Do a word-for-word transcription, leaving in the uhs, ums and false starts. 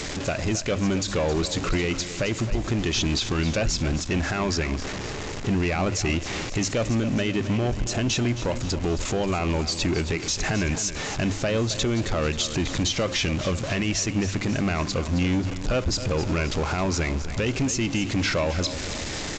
that his government's goal was to create favourable conditions for investment in housing. In reality, his government made it more potentially profitable for landlords to evict tenants and failed to encourage the construction of any significant amount of new, purpose-built rental housing. Vacancy decontrol has